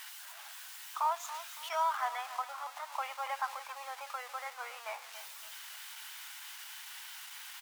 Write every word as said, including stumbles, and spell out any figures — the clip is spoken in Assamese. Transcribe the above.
কচ কিয় অহা নাই অনুসন্ধান কৰিবলৈ কাকতি মিনতি কৰিবলৈ ধৰিলে।